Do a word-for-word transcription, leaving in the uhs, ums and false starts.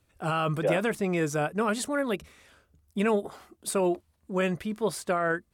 Um, but yeah. the other thing is, uh, no, I was just wondering, like, you know, so when people start